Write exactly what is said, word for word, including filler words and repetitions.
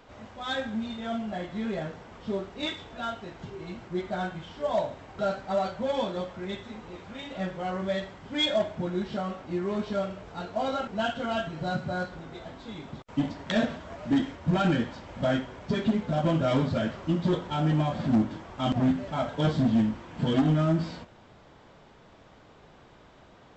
five million Nigerians, should each plant a tree, we can be sure that our goal of creating a green environment free of pollution, erosion, and other natural disasters will be achieved. It helps the planet by taking carbon dioxide into animal food and breathe out oxygen for humans